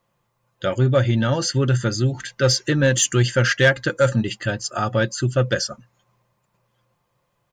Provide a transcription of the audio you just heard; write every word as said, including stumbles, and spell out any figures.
Darüber hinaus wurde versucht, das Image durch verstärkte Öffentlichkeitsarbeit zu verbessern.